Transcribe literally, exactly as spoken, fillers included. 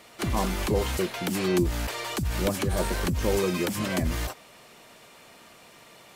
come closer to you once you have the controller in your hand.